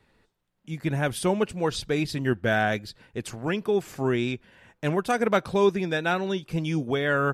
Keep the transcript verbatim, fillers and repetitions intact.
You can have so much more space in your bags. It's wrinkle-free. And we're talking about clothing that not only can you wear